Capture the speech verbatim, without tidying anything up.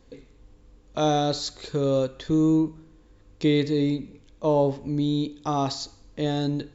asked to get rid of me as an